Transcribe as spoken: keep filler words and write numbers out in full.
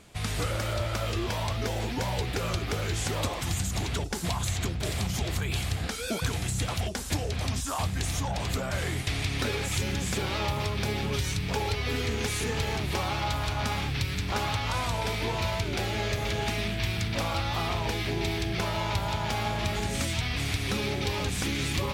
Ela normal delícia. Todos escutam, mas tão poucos ouvem. O que observam, poucos absorvem. Precisamos observar. Há algo além, há algo mais. Nuances.